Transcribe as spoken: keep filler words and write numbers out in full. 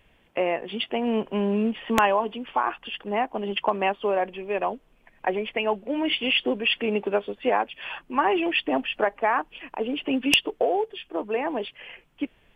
é, a gente tem um, um índice maior de infartos, né, quando a gente começa o horário de verão. A gente tem alguns distúrbios clínicos associados, mas de uns tempos para cá, a gente tem visto outros problemas que